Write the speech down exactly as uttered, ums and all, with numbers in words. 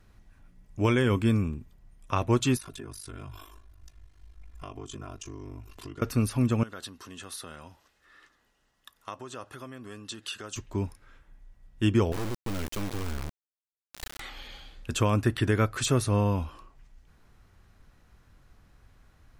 원래 여긴 아버지 서재였어요. 아버지는 아주 불같은 성정을 가진 분이셨어요. 아버지 앞에 가면 왠지 기가 죽고 입이 얼어붙고 날 정도예요. 저한테 기대가 크셔서